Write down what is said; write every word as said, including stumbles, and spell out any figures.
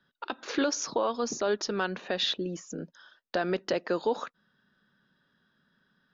Abflussrohre sollte man verschließen, damit der Geruch